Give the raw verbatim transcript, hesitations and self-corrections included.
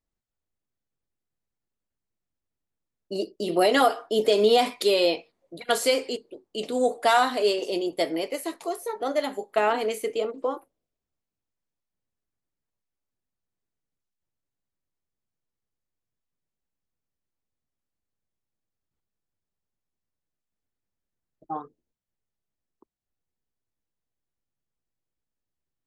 Y, y bueno, y tenías que, yo no sé, ¿y, tú- y tú buscabas eh, en internet esas cosas? ¿Dónde las buscabas en ese tiempo? No.